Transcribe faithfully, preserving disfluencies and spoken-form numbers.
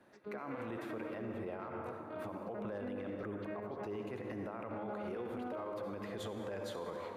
Kamerlid voor N V A, van opleiding en beroep apotheker en daarom ook heel vertrouwd met gezondheidszorg.